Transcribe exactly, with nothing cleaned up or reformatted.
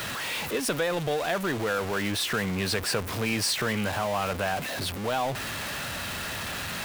is available everywhere where you stream music, so please stream the hell out of that as well.